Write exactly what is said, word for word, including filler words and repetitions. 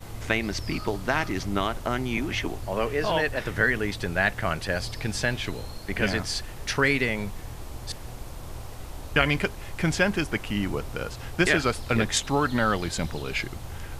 famous people, that is not unusual. Although isn't oh. it, at the very least in that contest, consensual? Because yeah. it's trading... Yeah, I mean, co consent is the key with this. This yeah. is a, an yeah. extraordinarily simple issue.